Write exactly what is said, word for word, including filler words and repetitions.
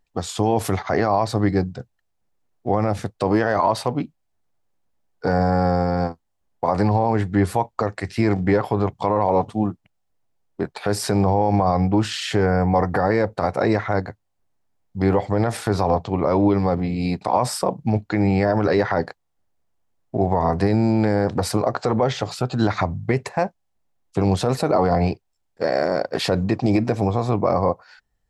بس هو في الحقيقة عصبي جدا، وانا في الطبيعي عصبي. آه بعدين هو مش بيفكر كتير، بياخد القرار على طول. بتحس ان هو ما عندوش آه، مرجعية بتاعت اي حاجة. بيروح منفذ على طول، اول ما بيتعصب ممكن يعمل اي حاجة. وبعدين آه، بس من اكتر بقى الشخصيات اللي حبيتها في المسلسل، او يعني آه، شدتني جدا في المسلسل بقى،